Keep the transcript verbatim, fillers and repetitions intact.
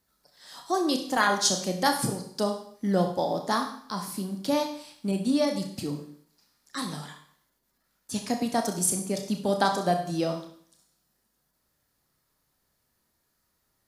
Ogni tralcio che dà frutto lo pota affinché ne dia di più. Allora, ti è capitato di sentirti potato da Dio?